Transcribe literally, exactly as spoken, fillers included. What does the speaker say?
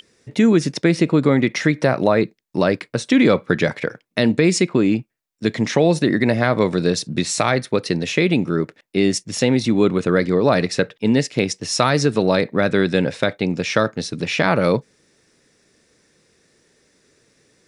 Do is it's basically going to treat that light like a studio projector. And basically, the controls that you're going to have over this, besides what's in the shading group, is the same as you would with a regular light, except in this case, the size of the light, rather than affecting the sharpness of the shadow,